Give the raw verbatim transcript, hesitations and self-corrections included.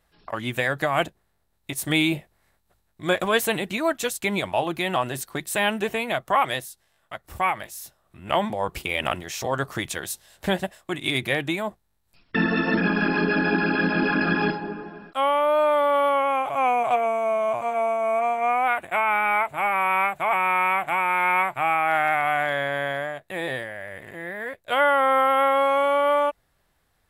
Are you there, God? It's me. M listen, if you would just give me a mulligan on this quicksand thing, I promise. I promise. No more peeing on your shorter creatures. What, you get a deal?